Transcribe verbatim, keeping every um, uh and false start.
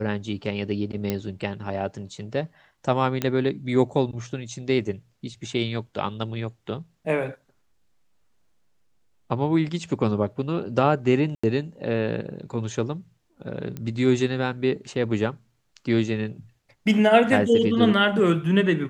öğrenciyken ya da yeni mezunken hayatın içinde tamamıyla böyle bir yok olmuşluğun içindeydin. Hiçbir şeyin yoktu, anlamı yoktu. Evet. Ama bu ilginç bir konu bak. Bunu daha derin derin e, konuşalım. E, bir Diyojen'e ben bir şey yapacağım. Diyojen'in Bir nerede felsefi doğduğuna, durum. nerede öldüğüne de bir